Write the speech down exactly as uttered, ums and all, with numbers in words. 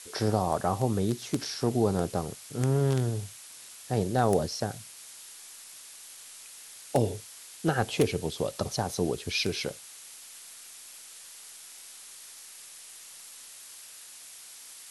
知道，然后没去吃过呢。等，嗯，哎，那我下，哦，那确实不错。等下次我去试试。